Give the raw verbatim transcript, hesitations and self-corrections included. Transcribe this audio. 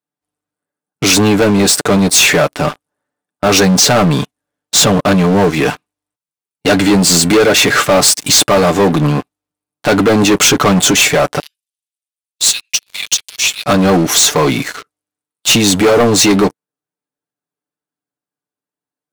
Żniwem jest koniec świata, a żeńcami są aniołowie. Jak więc zbiera się chwast i spala w ogniu, tak będzie przy końcu świata. Syn Człowieczy pośle aniołów swoich, ci zbiorą z jego